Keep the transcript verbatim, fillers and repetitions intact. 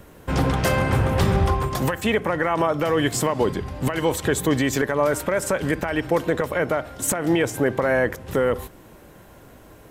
В эфире программа «Дороги к свободе». Во львовской студии телеканала «Эспрессо» Виталий Портников. Это совместный проект